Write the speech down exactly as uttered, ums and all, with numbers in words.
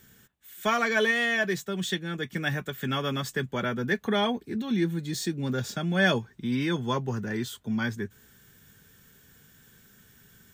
Fala galera, estamos chegando aqui na reta final da nossa temporada The Crown e do livro de Segunda Samuel, e eu vou abordar isso com mais detalhes.